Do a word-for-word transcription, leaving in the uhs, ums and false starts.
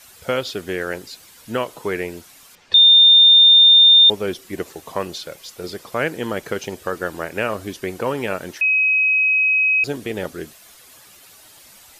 perseverance, not quitting, all those beautiful concepts. There's a client in my coaching program right now who's been going out and hasn't been able to